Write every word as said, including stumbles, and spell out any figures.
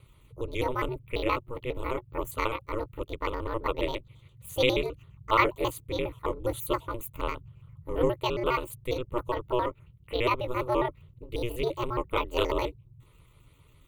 উদীয়মান ক্ৰীড়া প্ৰতিভাৰ প্ৰচাৰ আৰু প্ৰতিপালনৰ বাবে ছেইল আৰ এছ পিৰ সৰ্বোচ্চ সংস্থা ৰুৰকেলা ষ্টীল প্ৰকল্পৰ ক্ৰীড়া বিভাগৰ ডি জি এমৰ কাৰ্যালয়